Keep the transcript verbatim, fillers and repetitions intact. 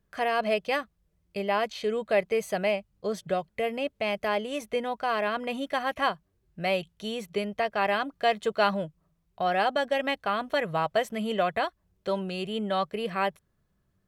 खराब है क्या? इलाज शुरू करते समय उस डॉक्टर ने पैंतालीस दिनों का आराम नहीं कहा था। मैं इक्कीस दिन तक आराम कर चुका हूँ और अब अगर मैं काम पर वापस नहीं लौटा तो मेरी नौकरी हाथ